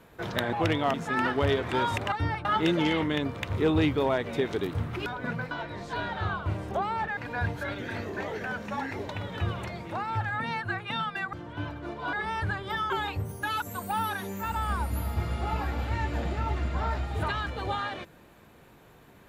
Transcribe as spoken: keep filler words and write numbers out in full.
and putting us in the way of this inhuman, illegal activity.